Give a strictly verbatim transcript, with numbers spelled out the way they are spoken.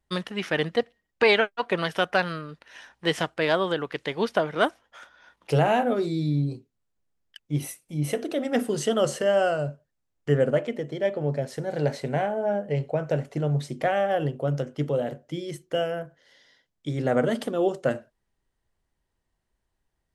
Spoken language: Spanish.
totalmente diferente, pero que no está tan desapegado de lo que te gusta, ¿verdad? Claro, y, y, s- y siento que a mí me funciona, o sea, de verdad que te tira como canciones relacionadas en cuanto al estilo musical, en cuanto al tipo de artista, y la verdad es que me gusta.